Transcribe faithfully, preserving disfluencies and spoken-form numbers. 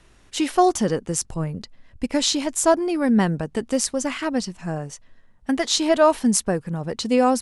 She faltered at this point, because she had suddenly remembered that this was a habit of hers, and that she had often spoken of it to the Osbornes.